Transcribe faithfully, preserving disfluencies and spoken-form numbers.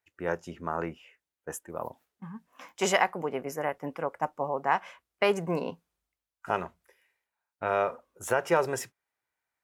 piatich malých festivalov. Uh-huh. Čiže ako bude vyzerať tento rok tá Pohoda? päť dní. Áno. Uh, zatiaľ sme si